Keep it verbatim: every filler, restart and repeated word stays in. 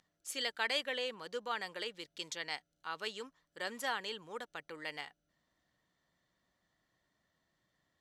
சில கடைகளே மதுபானங்களை விற்கின்றன, அவையும் ரம்ஜானில் மூடப்பட்டுள்ளன.